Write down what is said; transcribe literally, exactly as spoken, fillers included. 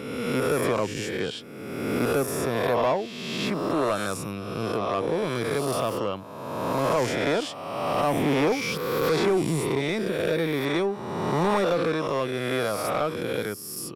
Te rog, ești. Îți trebau și pula mea sunt acolo, noi trebuie să aflăm. Sau ștergi, aflu eu, și eu instrumente pe care le vreau numai datorită la gândirea abstractă care